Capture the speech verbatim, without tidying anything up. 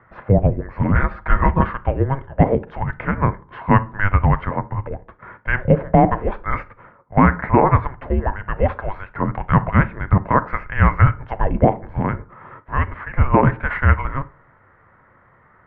Zuerst Gehirnerschütterungen überhaupt zu erkennen, schreibt mir der Deutsche Handballbund, dem offenbar bewusst ist, weil klare Symptome wie Bewusstlosigkeit und Erbrechen in der Praxis eher selten zu beobachten seien, würden viele leichte Schädel